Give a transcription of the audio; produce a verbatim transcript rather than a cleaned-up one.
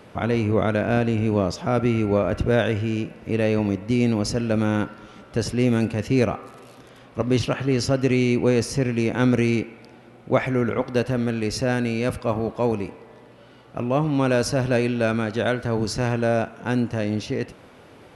عليه وعلى آله وأصحابه وأتباعه إلى يوم الدين وسلم تسليما كثيرا. رب اشرح لي صدري ويسر لي أمري واحلل عقدة من لساني يفقه قولي. اللهم لا سهل إلا ما جعلته سهلا أنت إن شئت